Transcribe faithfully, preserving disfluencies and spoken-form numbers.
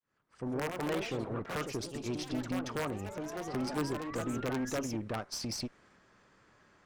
For more information or to purchase the H D D twenty, please visit w w w dot c c